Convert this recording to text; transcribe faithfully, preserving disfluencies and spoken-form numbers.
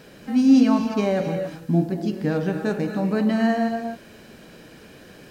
Vie entière, mon petit cœur, je ferai ton bonheur.